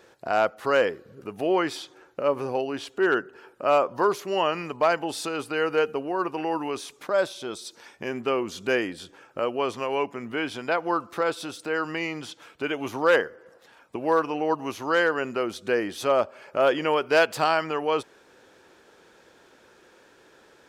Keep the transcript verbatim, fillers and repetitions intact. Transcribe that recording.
I pray. The voice of the Holy Spirit. Uh, verse one, the Bible says there that the word of the Lord was precious in those days. Uh, was no open vision. That word precious there means that it was rare. The word of the Lord was rare in those days. Uh, uh, you know, at that time there was